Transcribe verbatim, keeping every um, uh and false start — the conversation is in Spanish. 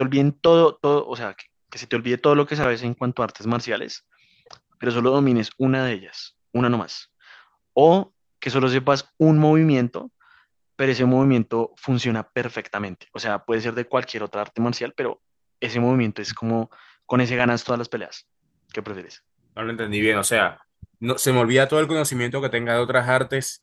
te olviden todo, todo, o sea, que, que se te olvide todo lo que sabes en cuanto a artes marciales, pero solo domines una de ellas, una nomás. O que solo sepas un movimiento, pero ese movimiento funciona perfectamente. O sea, puede ser de cualquier otra arte marcial, pero ese movimiento es como, con ese ganas todas las peleas. ¿Qué prefieres? No lo entendí bien, o sea, no, se me olvida todo el conocimiento que tenga de otras artes